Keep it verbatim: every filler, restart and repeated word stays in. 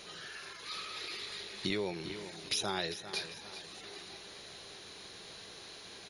يوم سعيد